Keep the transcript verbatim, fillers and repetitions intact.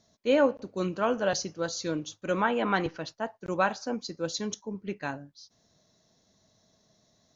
Té autocontrol de les situacions, però mai ha manifestat trobar-se en situacions complicades.